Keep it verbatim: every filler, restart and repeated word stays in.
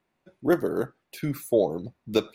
River to form the